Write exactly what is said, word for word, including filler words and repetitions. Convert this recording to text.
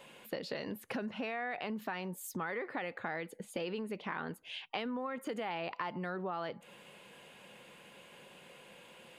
Decisions. Compare and find smarter credit cards, savings accounts, and more today at NerdWallet.